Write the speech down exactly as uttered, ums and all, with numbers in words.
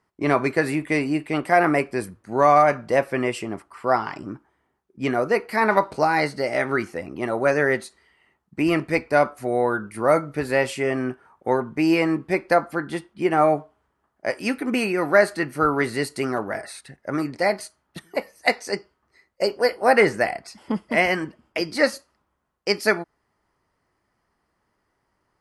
You know, because you can, you can kind of make this broad definition of crime, you know, that kind of applies to everything. You know, whether it's being picked up for drug possession or being picked up for just, you know, uh, you can be arrested for resisting arrest. I mean, that's, that's a, it, what is that? And it just, it's a